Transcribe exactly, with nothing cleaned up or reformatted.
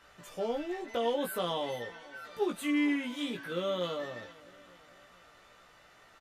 从抖擞，不拘一格。